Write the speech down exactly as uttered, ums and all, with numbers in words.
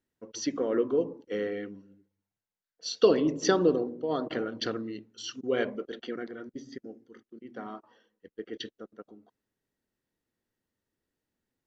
psicologo e sto iniziando da un po' anche a lanciarmi sul web perché è una grandissima opportunità e perché c'è tanta concorrenza.